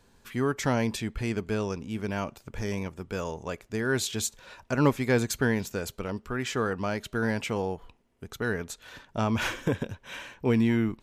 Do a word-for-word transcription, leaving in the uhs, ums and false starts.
If you're trying to pay the bill and even out the paying of the bill, like there is just, I don't know if you guys experienced this, but I'm pretty sure in my experiential experience, um, when you